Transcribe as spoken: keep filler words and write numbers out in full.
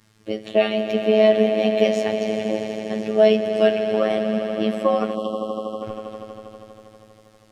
Bydd rhaid i fi ar y neges atyn nhw yn dweud fod Gwen i ffwrdd.